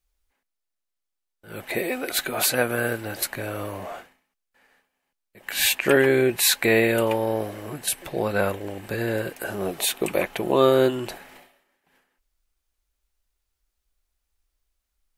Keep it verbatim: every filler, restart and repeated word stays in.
Okay, let's go seven. Let's go extrude, scale. Let's pull it out a little bit. And let's go back to one.